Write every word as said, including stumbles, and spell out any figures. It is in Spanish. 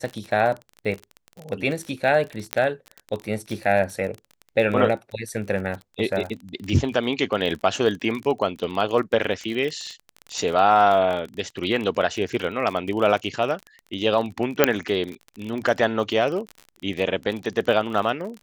esa quijada de, o tienes quijada de cristal o tienes quijada de acero, pero bueno, no la puedes entrenar. O sea, eh, eh, dicen también que con el paso del tiempo, cuanto más golpes recibes, se va destruyendo, por así decirlo, ¿no? La mandíbula, la quijada, y llega a un punto en el que nunca te han noqueado y de repente te pegan una mano